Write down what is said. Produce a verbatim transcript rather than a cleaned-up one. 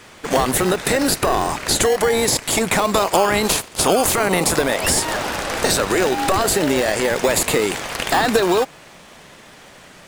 One from the Pimm's bar. Strawberries, cucumber, orange, it's all thrown into the mix. There's a real buzz in the air here at West Quay. And there will